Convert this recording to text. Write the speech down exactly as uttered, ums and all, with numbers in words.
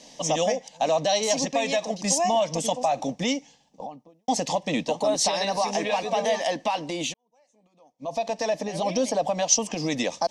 millions. Alors derrière, si j'ai pas eu d'accomplissement, je me sens pas accompli. Le pognon, c'est trente minutes. Pourquoi, hein. Ça n'a rien à voir. Elle parle pas d'elle, elle parle des gens qui sont dedans. Mais enfin, quand elle a fait les enjeux, c'est la première chose que je voulais dire.